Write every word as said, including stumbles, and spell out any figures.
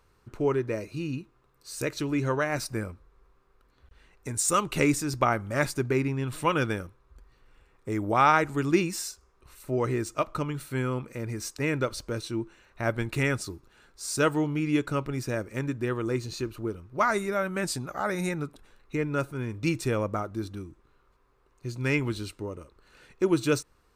reported that he sexually harassed them, in some cases by masturbating in front of them. A wide release for his upcoming film and his stand-up special have been canceled. Several media companies have ended their relationships with him. Why you not mention? I didn't hear, no, hear nothing in detail about this dude. His name was just brought up. It was just